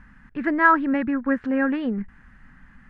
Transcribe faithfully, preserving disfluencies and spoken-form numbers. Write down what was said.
Even now he may be with Leoline.